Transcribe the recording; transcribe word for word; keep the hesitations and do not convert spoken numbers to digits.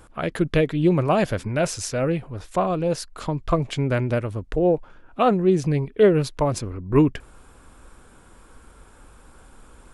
I could take a human life if necessary, with far less compunction than that of a poor, unreasoning, irresponsible brute.